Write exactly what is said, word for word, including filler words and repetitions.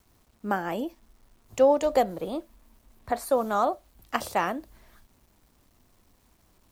Mai, dod o Gymru, personol, allan,